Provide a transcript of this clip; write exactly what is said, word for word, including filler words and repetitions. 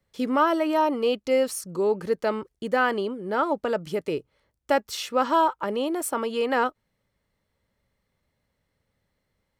Himalaya natives गोघृतम् इदानीं न उपलभ्यते, तत् श्वः अनेन समयेन